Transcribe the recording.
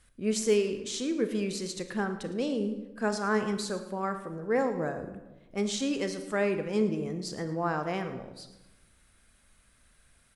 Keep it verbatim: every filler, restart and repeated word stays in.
You see, she refuses to come to me because I am so far from the railroad, and she is afraid of Indians and wild animals.